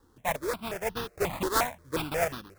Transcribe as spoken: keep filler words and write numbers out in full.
Cardiógeno de Betty que se va del Real Madrid.